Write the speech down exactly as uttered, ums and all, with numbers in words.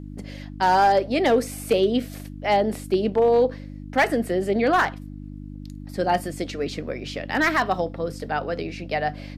uh, you know, safe and stable presences in your life. So that's a situation where you should. And I have a whole post about whether you should get a